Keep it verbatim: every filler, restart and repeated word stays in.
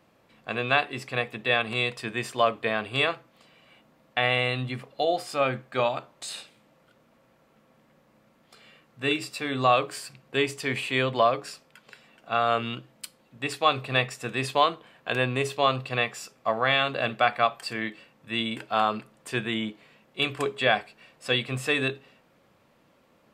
And then that is connected down here to this lug down here. And you've also got these two lugs, these two shield lugs. Um, this one connects to this one, and then this one connects around and back up to the um, to the input jack. So you can see that